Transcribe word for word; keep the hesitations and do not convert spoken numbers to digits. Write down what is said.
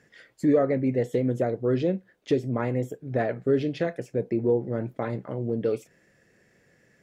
So they are going to be the same exact version, just minus that version check, so that they will run fine on Windows.